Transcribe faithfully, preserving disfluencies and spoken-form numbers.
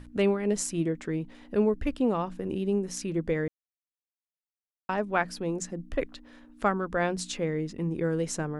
They were in a cedar tree and were picking off and eating the cedar berries. Five waxwings had picked Farmer Brown's cherries in the early summer.